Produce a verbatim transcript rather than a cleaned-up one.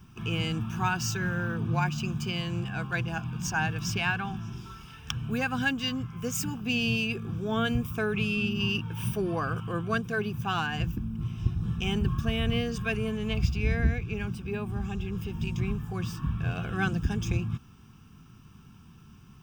in Prosser, Washington, uh, right outside of Seattle. We have one hundred, this will be one thirty-four or one thirty-five. And the plan is by the end of next year, you know, to be over one hundred fifty Dreamforce uh, around the country.